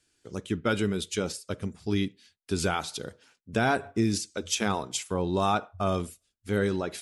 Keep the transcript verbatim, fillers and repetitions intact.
like your bedroom is just a complete disaster. That is a challenge for a lot of very like